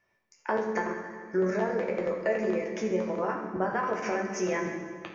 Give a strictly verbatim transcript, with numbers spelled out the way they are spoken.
Alta lurralde edo herri erkidegoa badago Frantzian.